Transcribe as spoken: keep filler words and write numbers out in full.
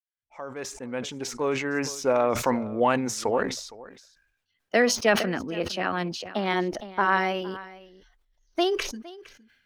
harvest invention disclosures uh, from one source? There's definitely a challenge, and I think